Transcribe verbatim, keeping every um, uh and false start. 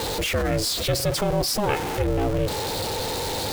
I'm sure is just a total slut, and nobody